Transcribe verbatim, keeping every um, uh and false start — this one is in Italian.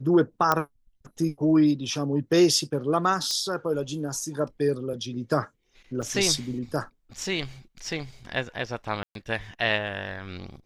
due parti, cui diciamo i pesi per la massa e poi la ginnastica per l'agilità, la Sì, flessibilità. sì, sì, es- esattamente. Ehm,